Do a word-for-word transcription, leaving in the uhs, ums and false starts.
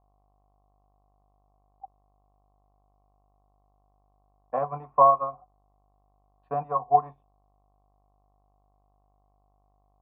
Heavenly Father, send your Holy Spirit